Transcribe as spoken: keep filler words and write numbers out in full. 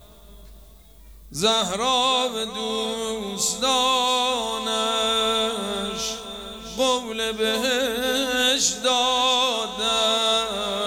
زهرا و دوستانش قول بهش دادن.